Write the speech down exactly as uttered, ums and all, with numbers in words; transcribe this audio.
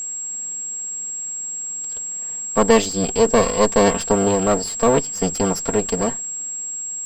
Подожди, это, это что, мне надо сюда выйти, зайти в настройки, да?